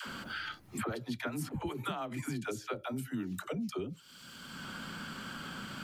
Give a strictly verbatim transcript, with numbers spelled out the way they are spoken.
Vielleicht nicht ganz so nah, wie sich das anfühlen könnte.